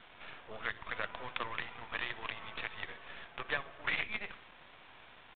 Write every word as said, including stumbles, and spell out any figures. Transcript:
o che, che raccontano le innumerevoli iniziative. Dobbiamo uscire